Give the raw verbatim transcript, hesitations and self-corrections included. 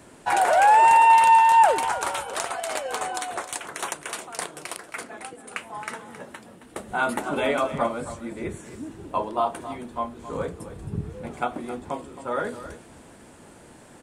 Um, today I promise you this, I will laugh at you in times of joy and comfort you in times of sorrow.